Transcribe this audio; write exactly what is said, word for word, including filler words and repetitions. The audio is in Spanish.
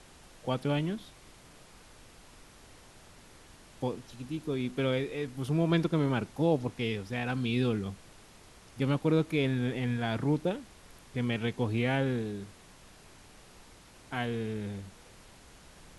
cuatro años. Chiquitico, y, pero eh, pues un momento que me marcó porque, o sea, era mi ídolo. Yo me acuerdo que en, en la ruta que me recogía al, al,